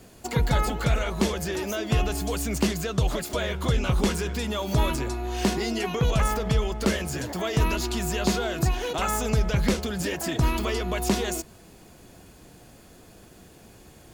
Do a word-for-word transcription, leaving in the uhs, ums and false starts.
Скакаць у карагодзе і наведаць восеньскіх дзядоў, хоць па якой нагодзе ты не ў модзе і не бываць табе ў трендзе. Твае дачкі з'язджаюць, а сыны дагэтуль дзеці. Твае бацькі